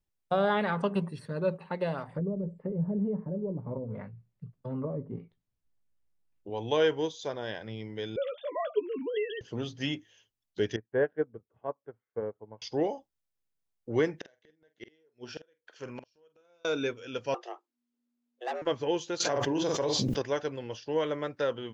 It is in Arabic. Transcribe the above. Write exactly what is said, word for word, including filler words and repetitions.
آه يعني اعتقد الشهادات حاجه حلوه، بس هي- هل هي حلال ولا حرام يعني؟ انت من رايك ايه؟ والله بص، انا يعني من اللي أنا سمعته ان الفلوس دي بتتاخد بتتحط في في مشروع، وانت اكنك ايه مشارك في المشروع ده ل- لفتره. لما بتعوز تسحب فلوسك خلاص انت طلعت من المشروع. لما انت